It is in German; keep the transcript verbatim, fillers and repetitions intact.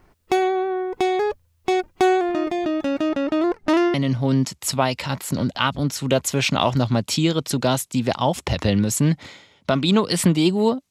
Einen Hund, zwei Katzen und ab und zu dazwischen auch nochmal Tiere zu Gast, die wir aufpäppeln müssen. Bambino ist ein Degu,